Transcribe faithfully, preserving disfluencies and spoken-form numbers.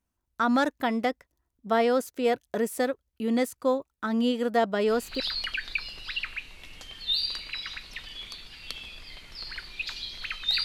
Amarkantak biosphere reserve UNESCO അംഗീകൃത biosphere